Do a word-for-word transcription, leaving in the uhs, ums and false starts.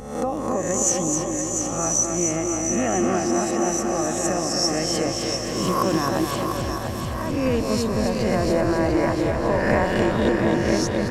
Toľko vecí vlastne nielen u nás na Slovensku, ale v celom svete vykonávať. Milí poslucháči Rádia Mária, o krátky